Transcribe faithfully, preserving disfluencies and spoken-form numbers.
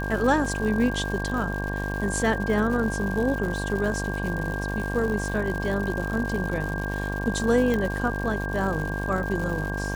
At last we reached the top and sat down on some boulders to rest a few minutes before we started down to the hunting ground, which lay in a cup-like valley far below us.